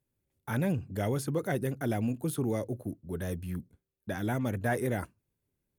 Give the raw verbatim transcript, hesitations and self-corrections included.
A nan ga wasu baƙaƙen alamun kusurwa uku guda biyu da alamar da'ira